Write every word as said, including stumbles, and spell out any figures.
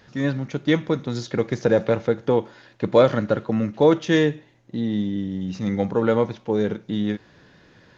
tienes mucho tiempo, entonces creo que estaría perfecto que puedas rentar como un coche y sin ningún problema pues poder ir